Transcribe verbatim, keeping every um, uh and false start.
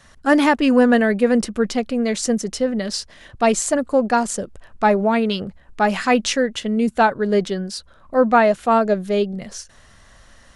Unhappy women are given to protecting their sensitiveness by cynical gossip, by whining, by high church and New Thought religions, or by a fog of vagueness.